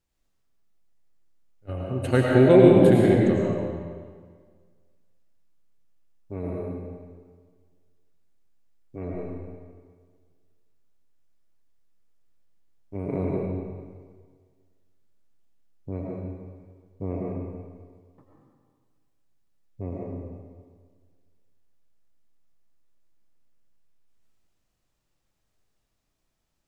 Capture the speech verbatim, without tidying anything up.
야, 그럼 자기 건강도 못 챙기겠다. 응, 응, 응, 응, 응, 응, 응,